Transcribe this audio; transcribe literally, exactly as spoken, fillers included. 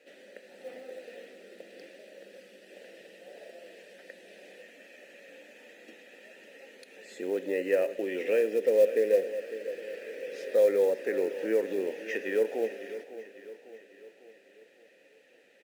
Сегодня я уезжаю из этого отеля, ставлю отелю твердую четверку.